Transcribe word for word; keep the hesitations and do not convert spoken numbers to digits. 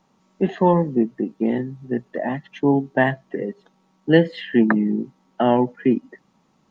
Before we begin with the actual backtest, let's review our creed.